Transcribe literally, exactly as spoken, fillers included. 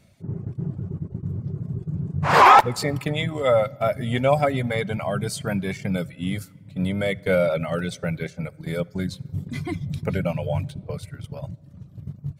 Maxime, can you, uh, uh, you know how you made an artist rendition of Eve? Can you make uh, an artist rendition of Leo, please? Put it on a wanted poster as well.